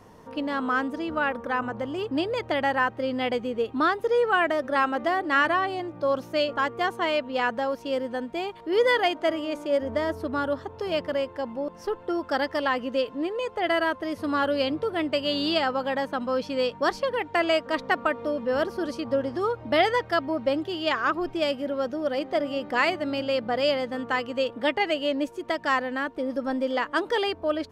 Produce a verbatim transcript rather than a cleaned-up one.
ಮಾಂಜ್ರಿವಾಡ್ ಗ್ರಾಮದಲ್ಲಿ ನಿನ್ನೆ ತಡರಾತ್ರಿ ನಡೆದಿದೆ. ಮಾಂಜ್ರಿವಾಡ್ ಗ್ರಾಮದ ನಾರಾಯಣ್ ತೋರ್ಸೆ, ತಾತ್ಯಾ ಸಾಹೇಬ್ ಯಾದವ್ ಸೇರಿದಂತೆ ವಿವಿಧ ರೈತರಿಗೆ ಸೇರಿದ ಸುಮಾರು ಹತ್ತು ಎಕರೆ ಕಬ್ಬು ಸುಟ್ಟು ಕರಕಲಾಗಿದೆ. ನಿನ್ನೆ ತಡರಾತ್ರಿ ಸುಮಾರು ಎಂಟು ಗಂಟೆಗೆ ಈ ಅವಘಡ ಸಂಭವಿಸಿದೆ. ವರ್ಷಗಟ್ಟಲೆ ಕಷ್ಟಪಟ್ಟು ಬೆವರು ಸುರಿಸಿ ದುಡಿದು ಬೆಳೆದ ಕಬ್ಬು ಬೆಂಕಿಗೆ ಆಹುತಿಯಾಗಿರುವುದು ರೈತರಿಗೆ ಗಾಯದ ಮೇಲೆ ಬರೆ ಎಳೆದಂತಾಗಿದೆ. ಘಟನೆಗೆ ನಿಶ್ಚಿತ ಕಾರಣ ತಿಳಿದು ಬಂದಿಲ್ಲ. ಅಂಕಲೈ ಪೊಲೀಸ್